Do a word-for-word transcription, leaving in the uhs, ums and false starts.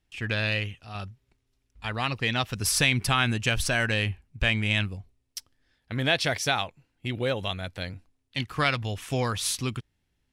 yesterday, uh, ironically enough, at the same time that Jeff Saturday banged the anvil. I mean, that checks out. He wailed on that thing. Incredible force. Lucas